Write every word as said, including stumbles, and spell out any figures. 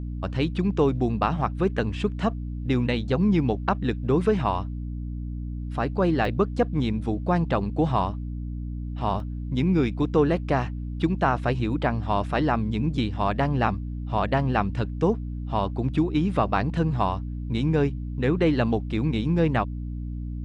Họ thấy chúng tôi buồn bã hoặc với tần suất thấp, điều này giống như một áp lực đối với họ. Phải quay lại bất chấp nhiệm vụ quan trọng của họ. Họ, những người của Toleka, chúng ta phải hiểu rằng họ phải làm những gì họ đang làm, họ đang làm thật tốt, họ cũng chú ý vào bản thân họ, nghỉ ngơi, nếu đây là một kiểu nghỉ ngơi nào